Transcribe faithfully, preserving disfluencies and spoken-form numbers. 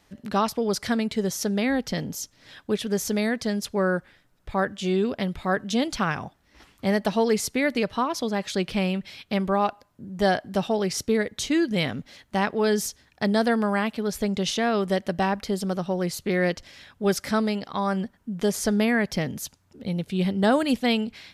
gospel was coming to the Samaritans, which the Samaritans were part Jew and part Gentile. And that the Holy Spirit, the apostles actually came and brought the, the Holy Spirit to them. That was another miraculous thing to show that the baptism of the Holy Spirit was coming on the Samaritans. And if you know anything